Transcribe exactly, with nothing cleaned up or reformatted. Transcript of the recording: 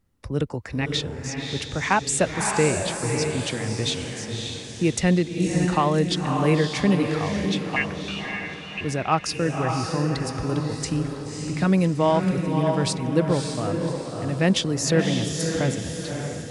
political connections, which perhaps set the stage for his future ambitions. He attended Eton College and later Trinity College. It was at Oxford where he honed his political teeth, becoming involved with the University Liberal Club and eventually serving as its president.